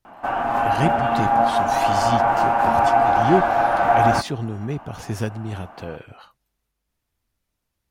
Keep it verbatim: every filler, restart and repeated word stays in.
Réputée pour son physique particulier, elle est surnommée par ses admirateurs.